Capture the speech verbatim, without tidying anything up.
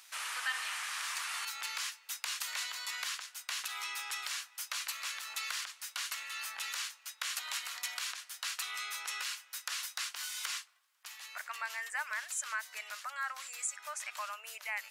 Ikutan nih. Perkembangan zaman semakin mempengaruhi siklus ekonomi dan